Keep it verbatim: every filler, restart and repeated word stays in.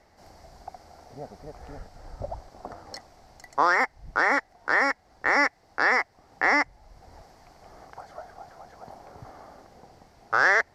Крепко, крепко, крепко.